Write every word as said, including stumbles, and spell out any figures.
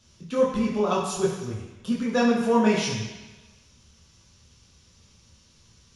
Get your people out swiftly, keeping them in formation.